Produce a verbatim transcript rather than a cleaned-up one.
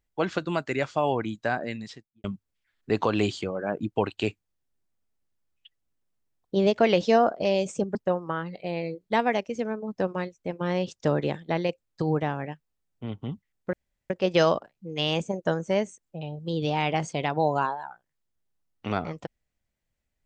¿Cuál fue tu materia favorita en ese tiempo de colegio, ¿verdad? ¿Y por qué? Y de colegio eh, siempre todo más, eh, la verdad que siempre me gustó más el tema de historia, la lectura, ¿verdad? Ujú. Porque yo en ese entonces eh, mi idea era ser abogada, ¿verdad? Ah,